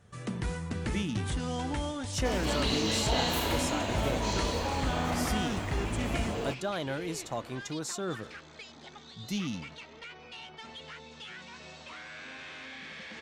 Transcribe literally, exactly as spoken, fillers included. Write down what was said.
B. Chairs are being stacked beside a gate. C. A diner is talking to a server. D.